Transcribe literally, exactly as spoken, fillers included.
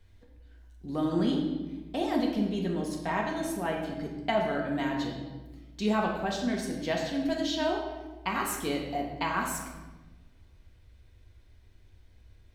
Lonely, and it can be the most fabulous life you could ever imagine. Do you have a question or suggestion for the show? Ask it at ask